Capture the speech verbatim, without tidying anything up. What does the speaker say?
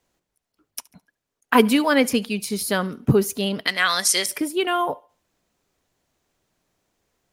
I do want to take you to some post-game analysis because, you know,